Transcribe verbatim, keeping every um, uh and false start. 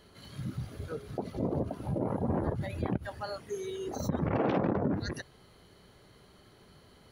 Pengen kapal di